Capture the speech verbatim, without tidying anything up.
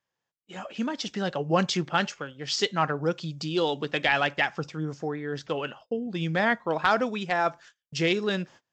You know, he might just be like a one two punch where you're sitting on a rookie deal with a guy like that for three or four years going, "Holy mackerel, how do we have Jalen